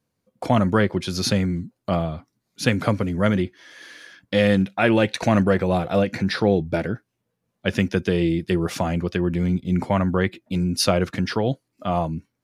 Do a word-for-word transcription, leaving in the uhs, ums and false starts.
Quantum Break, which is the same uh, same company, Remedy. And I liked Quantum Break a lot. I like Control better. I think that they they refined what they were doing in Quantum Break inside of Control. Um,